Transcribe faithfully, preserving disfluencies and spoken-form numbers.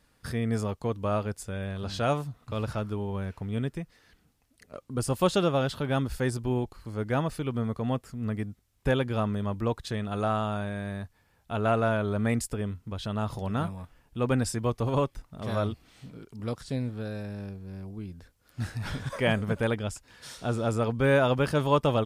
הכי נזרקות בארץ לשווא, כל אחד הוא קומיוניטי. בסופו של דבר יש לך גם בפייסבוק, וגם אפילו במקומות, נגיד טלגרם עם הבלוקצ'יין, עלה, עלה למיינסטרים בשנה האחרונה. לא בנסיבות טובות, אבל... בלוקצ'יין וויד. כן, וטלגרס. אז הרבה חברות, אבל